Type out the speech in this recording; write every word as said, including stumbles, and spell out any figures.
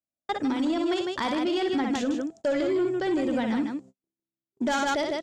மணியம்மை அறிவியல் மற்றும் தொழில்நுட்ப நிறுவனம், டாக்டர்